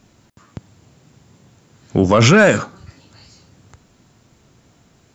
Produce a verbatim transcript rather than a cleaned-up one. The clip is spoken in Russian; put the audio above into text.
уважаю